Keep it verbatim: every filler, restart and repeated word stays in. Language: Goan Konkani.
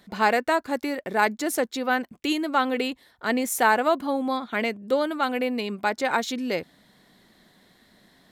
भारता खातीर राज्य सचिवान तीन वांगडी आनी सार्वभौम हाणें दोन वांगडी नेमपाचे आशिल्ले.